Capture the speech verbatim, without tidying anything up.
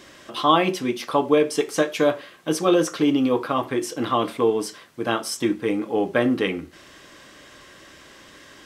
High to reach cobwebs, et cetera, as well as cleaning your carpets and hard floors without stooping or bending.